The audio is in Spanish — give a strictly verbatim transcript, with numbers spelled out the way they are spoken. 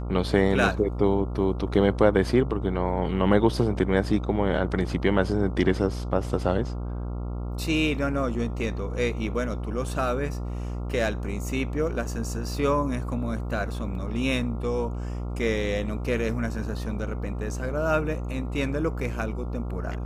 No sé, no sé, Claro. tú, tú, tú qué me puedas decir, porque no, no me gusta sentirme así como al principio me hacen sentir esas pastas, ¿sabes? Sí, no, no, yo entiendo. Eh, y bueno, tú lo sabes que al principio la sensación es como estar somnoliento, que no quieres una sensación de repente desagradable. Entiende lo que es algo temporal.